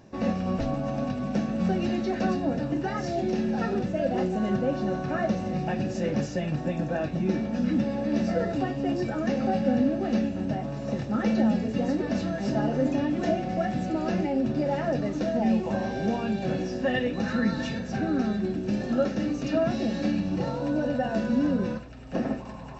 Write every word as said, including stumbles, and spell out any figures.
So you did your homework. Is that it? I would say that's an invasion of privacy. I could say the same thing about you. Looks like things aren't quite going your way, but since my job was done, I thought it was time to take what's mine and get out of this place. You are one pathetic creature. Hmm. Look who's talking. What about you?